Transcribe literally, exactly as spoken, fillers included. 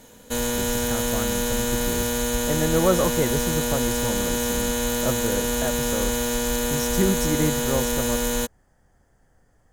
which is kind of fun and something to do. And then there was, okay, this is the funniest moment of the scene, of the episode. These two teenage girls come up